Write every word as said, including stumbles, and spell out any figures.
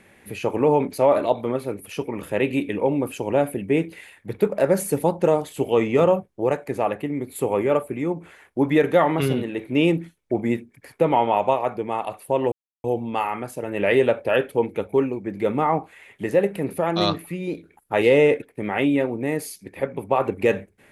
في شغلهم، سواء الاب مثلا في شغله الخارجي، الام في شغلها في البيت، بتبقى بس فتره صغيره، وركز على كلمه صغيره في اليوم، وبيرجعوا مثلا امم. الاثنين وبيجتمعوا مع بعض مع اطفالهم، مع مثلا العيله بتاعتهم ككل، وبيتجمعوا. لذلك كان فعلا اه. في حياه اجتماعيه وناس بتحب في بعض بجد.